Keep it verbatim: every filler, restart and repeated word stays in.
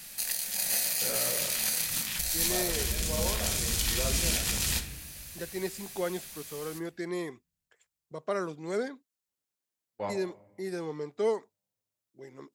Tiene, ya tiene cinco años el procesador, el mío tiene, va para los nueve. Wow. Y, de, y de momento, güey, no,